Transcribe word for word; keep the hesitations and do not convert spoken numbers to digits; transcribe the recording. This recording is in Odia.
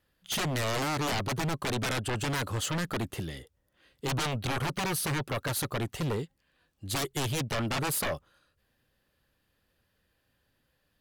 ଉଚ୍ଚ ନ୍ୟାୟାଳୟରେ ଆବେଦନ କରିବାର ଯୋଜନା ଘୋଷଣା କରିଥିଲେ ଏବଂ ଦୃଢ଼ତାର ସହ ପ୍ରକାଶ କରିଥିଲେ ଯେ ଏହି ଦଣ୍ଡାଦେଶ